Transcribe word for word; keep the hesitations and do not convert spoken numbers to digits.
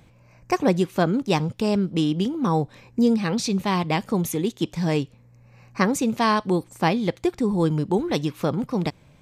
Các loại dược phẩm dạng kem bị biến màu nhưng hãng Sinpha đã không xử lý kịp thời. Hãng Sinpha buộc phải lập tức thu hồi mười bốn loại dược phẩm không đạt